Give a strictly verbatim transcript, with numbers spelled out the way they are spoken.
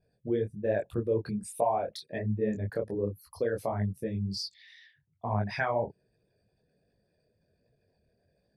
with that provoking thought, and then a couple of clarifying things on how